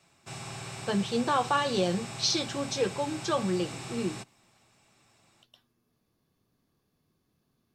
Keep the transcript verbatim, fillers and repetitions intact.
本频道发言是出自公众领域。